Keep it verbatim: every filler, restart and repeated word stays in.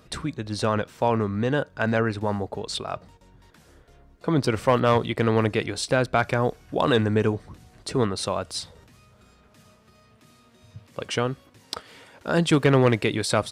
tweak the design at final minute, and there is one more quartz slab. Coming to the front now, you're going to want to get your stairs back out, one in the middle, two on the sides, like shown. And you're going to want to get yourself